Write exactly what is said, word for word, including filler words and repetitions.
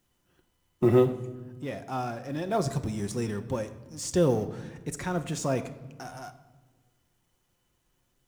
Mm-hmm. Yeah, uh, and then that was a couple years later, but still, it's kind of just like uh,